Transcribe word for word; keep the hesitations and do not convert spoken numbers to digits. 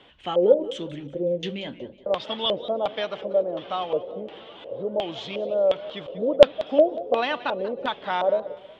Falou sobre empreendimento. Nós estamos lançando a pedra fundamental aqui de uma usina que muda completamente a cara